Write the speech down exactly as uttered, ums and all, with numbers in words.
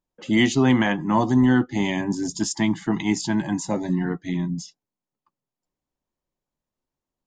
usually meant Northern Europeans as distinct from Eastern and Southern Europeans.